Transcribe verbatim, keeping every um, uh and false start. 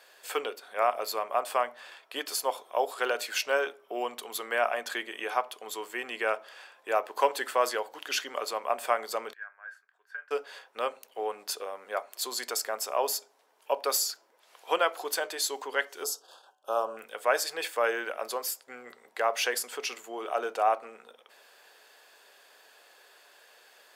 findet. Ja, also am Anfang geht es noch auch relativ schnell und umso mehr Einträge ihr habt, umso weniger ja, bekommt ihr quasi auch gut geschrieben. Also am Anfang sammelt ihr am meisten Prozente. Ne? Und ähm, ja, so sieht das Ganze aus. Ob das hundertprozentig so korrekt ist, ähm, weiß ich nicht, weil ansonsten gab Shakes and Fidget wohl alle Daten